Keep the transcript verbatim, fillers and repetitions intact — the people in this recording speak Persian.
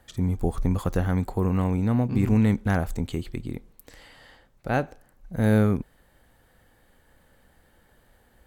داشتیم میپختیم به خاطر همین کرونا و اینا، ما بیرون نرفتیم کیک بگیریم. بعد